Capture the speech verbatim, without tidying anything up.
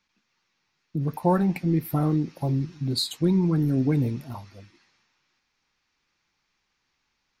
The recording can be found on the "Swing When You're Winning" album.